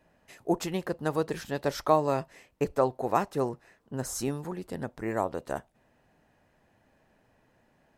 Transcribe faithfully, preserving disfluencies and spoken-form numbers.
Ученикът на вътрешната школа е тълковател на символите на природата.